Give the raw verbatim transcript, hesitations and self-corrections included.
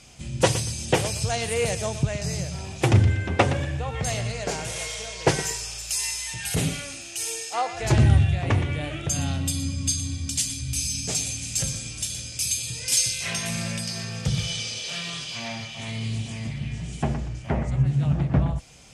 Don't play it here, don't play it here. Don't play it here, Larry. Okay, okay, okay. Uh, somebody's gonna be